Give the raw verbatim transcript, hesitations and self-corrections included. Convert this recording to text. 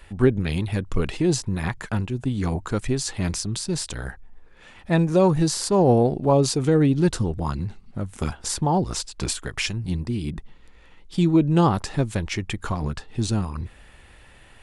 Bridmain had put his neck under the yoke of his handsome sister, and though his soul was a very little one, of the smallest description, indeed, he would not have ventured to call it his own.